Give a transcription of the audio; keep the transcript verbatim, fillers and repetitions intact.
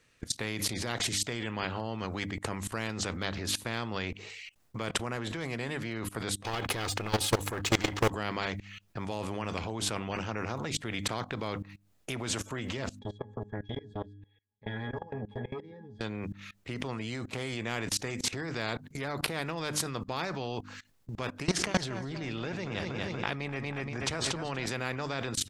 States. He's actually stayed in my home and we've become friends. I've met his family. But when I was doing an interview for this podcast and also for a T V program I involved in one of the hosts on one hundred Huntley Street, he talked about it was a free gift from Jesus. And I know when Canadians and people in the U K, United States hear that, yeah, okay, I know that's in the Bible, but these guys are really living it. I mean, I mean, the testimonies, and I know that inspires